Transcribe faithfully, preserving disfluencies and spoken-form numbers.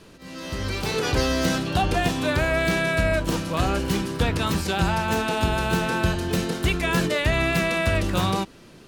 comme ça.